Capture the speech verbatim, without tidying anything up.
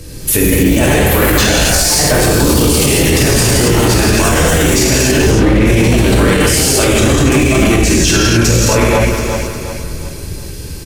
Finicky franchise. As a located attempts to fire the extended the remaining breaks, like completely into journey to fight.